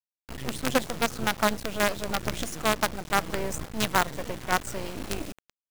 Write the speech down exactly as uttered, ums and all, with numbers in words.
usłyszeć po prostu na końcu, że, że no to wszystko tak naprawdę jest niewarte tej pracy i,